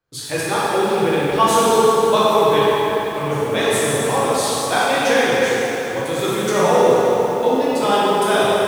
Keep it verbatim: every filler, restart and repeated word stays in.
has not only been impossible, but forbidden. And with the maelstrom upon us, that may change. What does the future hold? Only time will tell.